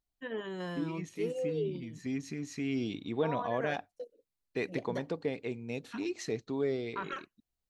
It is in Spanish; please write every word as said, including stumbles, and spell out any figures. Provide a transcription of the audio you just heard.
Ah, Sí, ok. sí, sí, sí, sí, sí. Y bueno, Ahora, ahora te, te ya, ya. comento que en Netflix Ajá. estuve